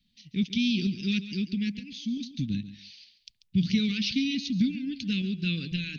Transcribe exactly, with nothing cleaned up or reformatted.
Eu fiquei, eu, eu, eu tomei até um susto, velho. Porque eu acho que subiu muito da, da, da,